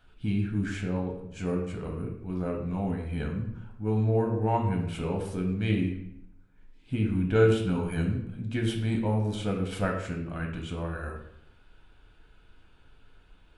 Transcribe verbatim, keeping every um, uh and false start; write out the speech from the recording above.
He who shall judge of it without knowing him will more wrong himself than me. He who does know him gives me all the satisfaction I desire.